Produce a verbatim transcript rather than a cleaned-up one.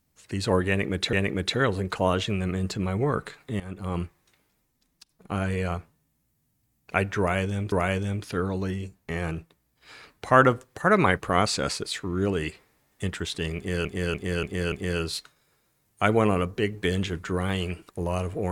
these organic, mater- organic materials and collaging them into my work. And um, I uh, I dry them, dry them thoroughly. And part of part of my process that's really interesting in in in, in is I went on a big binge of drying a lot of orange.